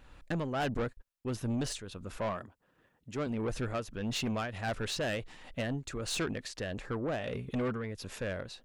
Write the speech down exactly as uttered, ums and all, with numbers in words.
Emma Ladbruk was the mistress of the farm. Jointly with her husband, she might have her say, and, to a certain extent, her way, in ordering its affairs.